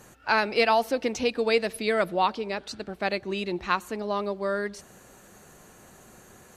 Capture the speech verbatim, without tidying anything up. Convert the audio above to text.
Um, it also can take away the fear of walking up to the prophetic lead and passing along a word.